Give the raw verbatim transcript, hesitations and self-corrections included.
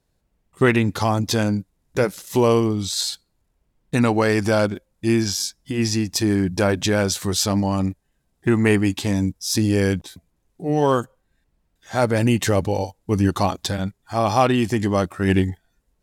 creating content that flows in a way that is easy to digest for someone who maybe can't see it or have any trouble with your content? How how do you think about creating?